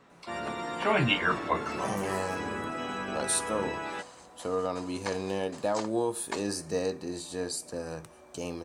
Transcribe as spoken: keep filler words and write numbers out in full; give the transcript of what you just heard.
Join the airport club. Um, let's go. So we're gonna be heading there. That wolf is dead. It's just uh, game.